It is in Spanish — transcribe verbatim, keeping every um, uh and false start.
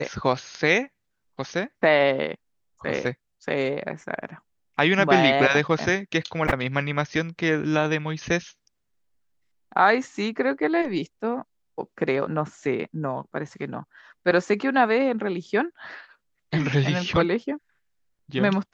José, José, Sí, sí, José. sí, esa era. Hay una película de Bueno, bien. José que es como la misma animación que la de Moisés. Ay, sí, creo que la he visto. O creo, no sé, no, parece que no. Pero sé que una vez en religión, En en el religión, colegio, me ya.